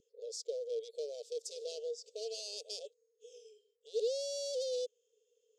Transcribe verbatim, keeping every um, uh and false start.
Let's go, baby. Come on, fifteen levels. Come on. Yeah.